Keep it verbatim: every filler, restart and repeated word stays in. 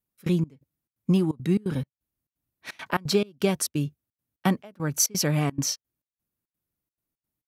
vrienden, nieuwe buren, aan Jay Gatsby en Edward Scissorhands.